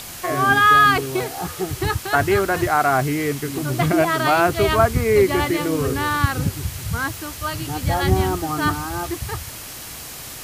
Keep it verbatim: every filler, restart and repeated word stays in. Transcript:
Tadi udah diarahin ke kuburan, masuk ke lagi ke, ke tidur. Masuk lagi ke jalan yang susah. Mohon maaf.